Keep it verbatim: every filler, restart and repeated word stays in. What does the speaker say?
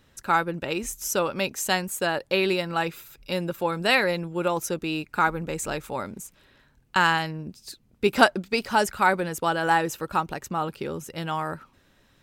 It's carbon-based, so it makes sense that alien life in the form they're in would also be carbon-based life forms. And because because carbon is what allows for complex molecules in our